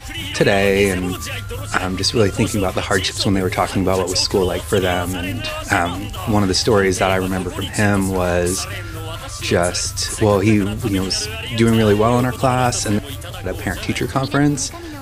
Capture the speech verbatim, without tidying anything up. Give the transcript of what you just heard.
today, and I'm just really thinking about the hardships when they were talking about what was school like for them. And um, one of the stories that I remember from him was just, well, he you know, was doing really well in our class and at a parent-teacher conference,